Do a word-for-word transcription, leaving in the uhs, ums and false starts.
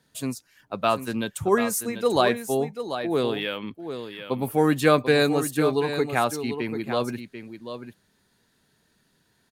about the notoriously, about the delightful, notoriously delightful William. William. But before we jump but in, before let's do a little in, quick housekeeping. We'd love it if We'd love it if